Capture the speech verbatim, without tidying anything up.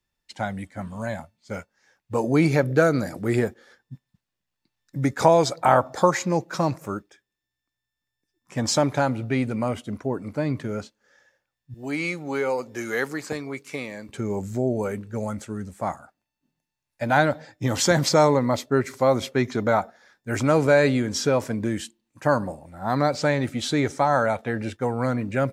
time you come around. So, but we have done that. We have, because our personal comfort can sometimes be the most important thing to us, we will do everything we can to avoid going through the fire. And I, you know, Sam Sutherland, my spiritual father, speaks about there's no value in self-induced turmoil. Now, I'm not saying if you see a fire out there, just go run and jump